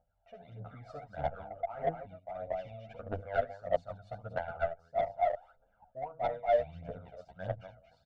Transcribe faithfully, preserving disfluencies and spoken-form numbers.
should increase of matter either by a change of the very substance of the matter itself, or by a change of its dimensions.